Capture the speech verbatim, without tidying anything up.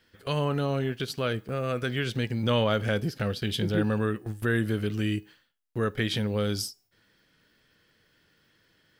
oh no, you're just like, uh, that you're just making, no, I've had these conversations. I remember very vividly where a patient was,